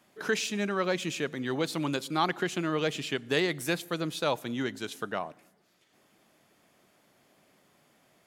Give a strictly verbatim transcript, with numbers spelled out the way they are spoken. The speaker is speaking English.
Christian in a relationship and you're with someone that's not a Christian in a relationship, they exist for themselves and you exist for God.